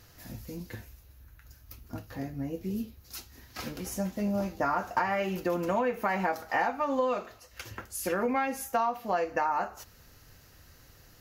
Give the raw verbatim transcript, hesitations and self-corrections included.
I think. Okay, maybe. Maybe something like that. I don't know if I have ever looked through my stuff like that.